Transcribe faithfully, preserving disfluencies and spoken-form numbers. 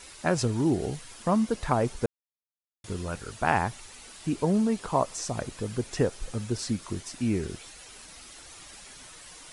As a rule, from the type that the letter back, he only caught sight of the tip of the secret's ears.